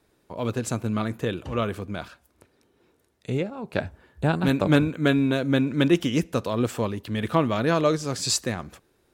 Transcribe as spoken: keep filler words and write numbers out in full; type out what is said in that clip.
av og til sendt en melding til, og da har de fått mer. Ja, ok. Ja, men, men, men, men, men det er ikke gitt at alle får like mye. Det kan være de har laget et slags system